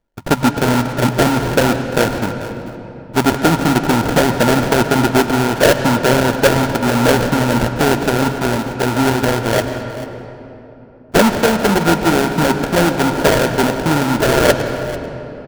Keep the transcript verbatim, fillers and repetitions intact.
could be termed an end-state person. The distinction between safe and unsafe individuals often boils down to the emotional and spiritual influence they wield over us. Unsafe individuals may clothe themselves in appealing dress,